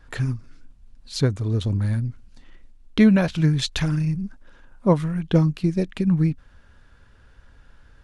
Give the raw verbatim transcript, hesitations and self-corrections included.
"Come," said the little man, "do not lose time over a donkey that can weep."